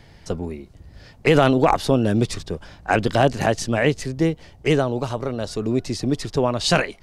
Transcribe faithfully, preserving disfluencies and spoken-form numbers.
sabwi ciidan uga cabsoonaa ma jirto Cabdi Qaadir Xaaji Ismaaciil Jirde ciidan uga habrana soo dhaweyntiisa ma jirto waana sharci